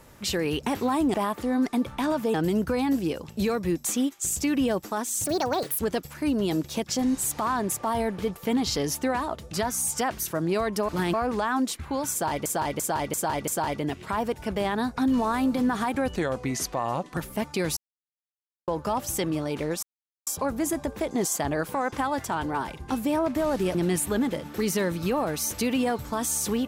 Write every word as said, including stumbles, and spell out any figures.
Luxury at Lange Bathroom and Elevatum in Grandview. Your boutique Studio Plus suite awaits with a premium kitchen, spa-inspired finishes throughout. Just steps from your door. Or lounge poolside, side, side, side, side in a private cabana. Unwind in the hydrotherapy spa. Perfect your golf simulators. Or visit the fitness center for a Peloton ride. Availability is limited. Reserve your Studio Plus suite